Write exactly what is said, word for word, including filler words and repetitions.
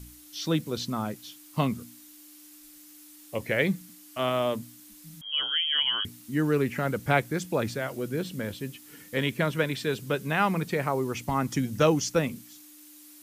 sleepless nights, hunger. Okay? Uh, you're really trying to pack this place out with this message. And he comes back and he says, but now I'm going to tell you how we respond to those things.